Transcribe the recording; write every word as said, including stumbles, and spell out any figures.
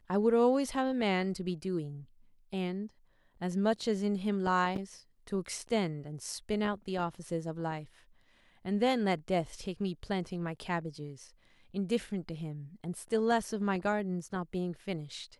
I would always have a man to be doing, and, as much as in him lies, to extend and spin out the offices of life, and then let death take me planting my cabbages, indifferent to him, and still less of my gardens not being finished.